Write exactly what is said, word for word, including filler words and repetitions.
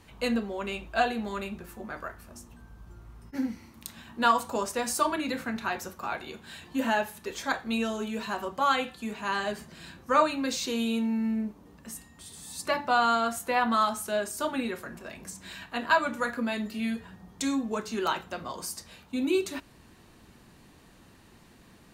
in the morning, early morning before my breakfast. Now, of course, there are so many different types of cardio. You have the treadmill, you have a bike, you have rowing machine, stepper, stairmaster, so many different things. And I would recommend you do what you like the most. You need to